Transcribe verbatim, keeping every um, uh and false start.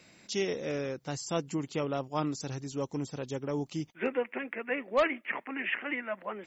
چې تاسیسات جوړ کړي او افغان سرحدي ځواکونو سره جګړه وکړي. زه درته کدی غواړي چې خپل شخړې له افغانستان